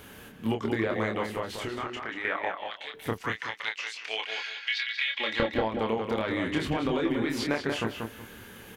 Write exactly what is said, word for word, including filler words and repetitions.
look, look at land off too much, but yeah, for free complimentary support, visit gambling helpline dot org dot a u. Just one to leave you with, Snackers from